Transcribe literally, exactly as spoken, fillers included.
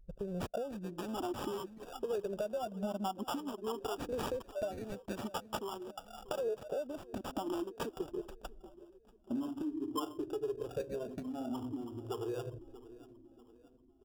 в этом году одна машина, но прошли шесть человек. Это представляли цикл. Она в партии, которая проходила семнадцатого декабря.